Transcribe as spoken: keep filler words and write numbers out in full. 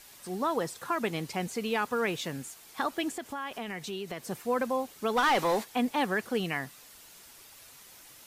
lowest carbon intensity operations, helping supply energy that's affordable, reliable, and ever cleaner.